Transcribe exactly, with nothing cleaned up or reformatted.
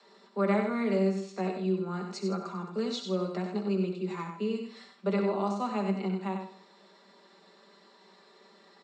Whatever it is that you want to accomplish will definitely make you happy, but it will also have an impact